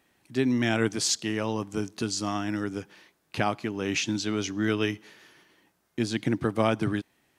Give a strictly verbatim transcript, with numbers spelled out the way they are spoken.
It didn't matter the scale of the design or the calculations. It was really, is it going to provide the